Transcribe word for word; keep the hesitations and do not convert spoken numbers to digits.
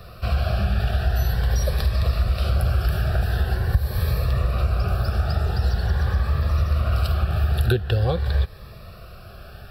Good dog.